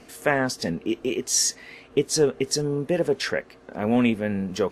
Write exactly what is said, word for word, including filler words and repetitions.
fast, and it, it's it's a it's a bit of a trick. I won't even joke